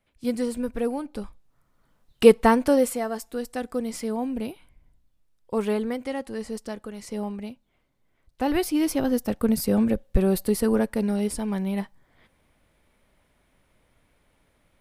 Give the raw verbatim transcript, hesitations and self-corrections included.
Y entonces me pregunto, ¿qué tanto deseabas tú estar con ese hombre? ¿O realmente era tu deseo estar con ese hombre? Tal vez sí deseabas estar con ese hombre, pero estoy segura que no de esa manera.